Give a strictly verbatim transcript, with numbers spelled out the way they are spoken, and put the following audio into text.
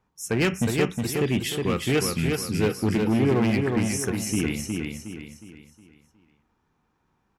Совет несет историческую ответственность за урегулирование кризиса в Сирии.